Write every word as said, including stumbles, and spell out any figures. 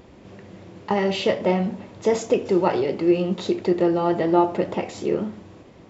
I assured them, just stick to what you're doing, keep to the law, the law protects you